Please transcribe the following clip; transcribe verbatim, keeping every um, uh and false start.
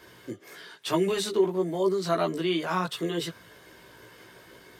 정부에서도 그렇고 모든 사람들이 야 청년실